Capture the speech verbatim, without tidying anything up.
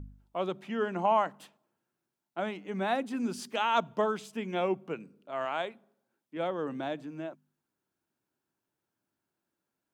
are the pure in heart. I mean, imagine the sky bursting open, all right? You ever imagine that?